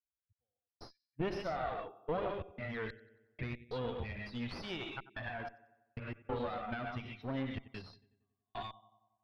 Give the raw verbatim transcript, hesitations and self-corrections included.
This uh, oil pan here, big oil pan, so you see it kind of has like little uh, mounting flanges. Um,